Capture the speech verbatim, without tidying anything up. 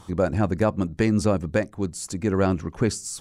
about how the government bends over backwards to get around requests